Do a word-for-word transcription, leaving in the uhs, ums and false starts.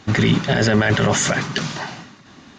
agree as a matter of fact.